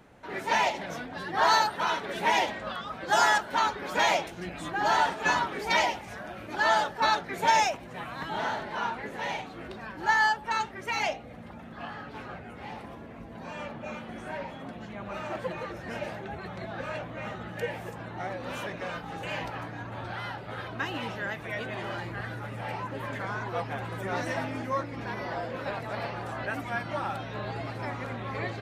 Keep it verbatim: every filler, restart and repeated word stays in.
Love conquers hate. Love conquers hate. Love conquers hate. Love conquers hate. Love conquers hate. Love conquers hate. All right, let's take a... My user, I forget it. Okay. New York. That's what I thought.